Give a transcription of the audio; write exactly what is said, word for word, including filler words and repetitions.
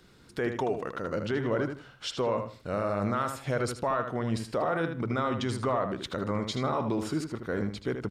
takeover, когда Джей говорит, что uh, нас Harris Park when you started, but now just garbage. Когда начинал, был с искоркой, а теперь ты